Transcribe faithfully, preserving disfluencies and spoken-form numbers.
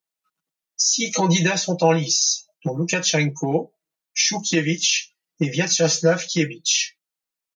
Six candidats sont en lice, dont Loukachenko, Choukievitch et Vyacheslav Kiebitch.